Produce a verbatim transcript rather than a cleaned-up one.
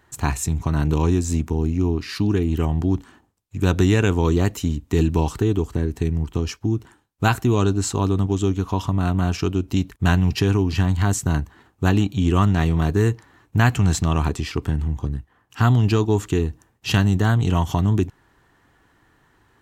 تحسین کننده های زیبایی و شور ایران بود و به یه روایتی دلباخته دختر تیمورتاش بود، وقتی وارد سالن بزرگ کاخ مرمر شد و دید منوچهر و هوشنگ هستن ولی ایران نیومده، نتونست ناراحتیش رو پنهون کنه. همونجا گفت که شنیدم ایران خانم به